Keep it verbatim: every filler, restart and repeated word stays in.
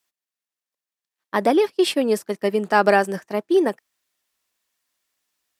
Одолев еще несколько винтообразных тропинок,